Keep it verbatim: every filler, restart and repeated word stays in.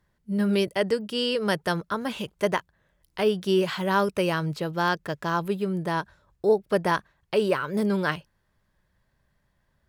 ꯅꯨꯃꯤꯠ ꯑꯗꯨꯒꯤ ꯃꯇꯝ ꯑꯃꯍꯦꯛꯇꯗ ꯑꯩꯒꯤ ꯍꯔꯥꯎ ꯇꯌꯥꯝꯖꯕ ꯀꯥꯀꯥꯕꯨ ꯌꯨꯝꯗ ꯑꯣꯛꯄꯗ ꯑꯩ ꯌꯥꯝꯅ ꯅꯨꯡꯉꯥꯏ꯫